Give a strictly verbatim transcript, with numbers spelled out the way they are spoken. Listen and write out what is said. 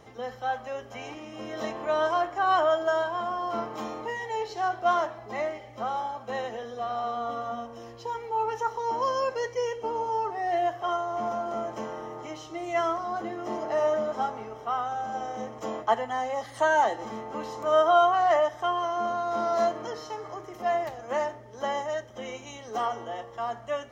לך דודי לקראת קהלה, פני שבת נקבלה, שמור וזכור בדיבור אחד, ישמיענו אל המיוחד, אדוני אחד ושמו אחד, לשם ותפארת לתחילה לך דודי.